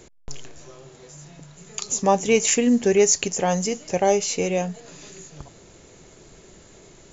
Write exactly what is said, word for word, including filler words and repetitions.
смотреть фильм турецкий транзит вторая серия